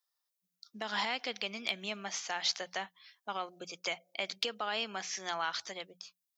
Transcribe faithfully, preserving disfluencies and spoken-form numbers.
Бэҕэһээ кэргэнин эмиэ массаажтата аҕалбыт этэ, эргэ баҕайы массыыналаахтар эбит